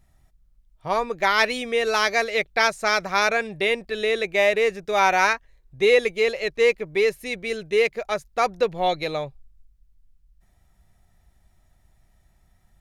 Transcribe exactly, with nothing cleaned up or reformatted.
हम गाड़ीमे लागल एकटा साधारण डेंट लेल गैरेज द्वारा देल गेल एतेक बेसी बिल देखि स्तब्ध भऽ गेलहुँ।